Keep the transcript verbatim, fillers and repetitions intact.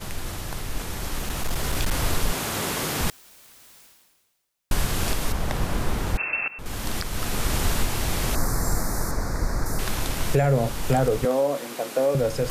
Claro, claro, yo encantado de hacer